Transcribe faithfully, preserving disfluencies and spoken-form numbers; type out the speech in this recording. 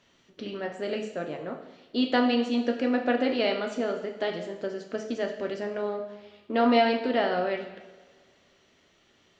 clímax de la historia, ¿no? Y también siento que me perdería demasiados detalles, entonces pues quizás por eso no, no me he aventurado a ver